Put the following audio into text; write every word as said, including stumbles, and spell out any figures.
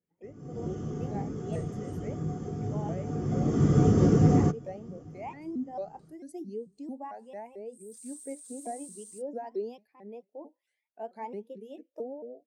YouTube आ गया है। YouTube पे इतनी सारी वीडियोस आ गई हैं खाने को खाने के लिए, तो